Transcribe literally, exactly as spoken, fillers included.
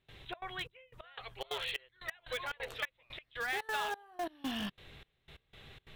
Totally gave up. Bullshit. That was the time that kicked your ass off.